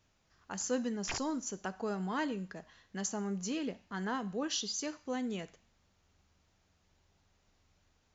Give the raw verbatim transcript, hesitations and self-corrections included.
Особенно Солнце такое маленькое, на самом деле она больше всех планет.